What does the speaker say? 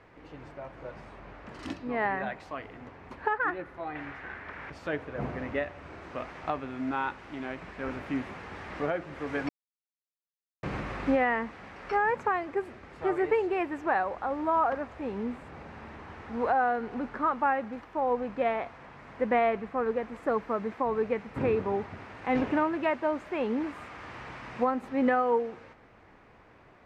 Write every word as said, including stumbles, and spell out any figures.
stuff that's not yeah. really that exciting. We did find the sofa that we're going to get, but other than that, you know, there was a few. We're hoping for a bit more. Yeah, no, it's fine because because the thing is as well, a lot of things um, we can't buy before we get the bed, before we get the sofa, before we get the table, and we can only get those things once we know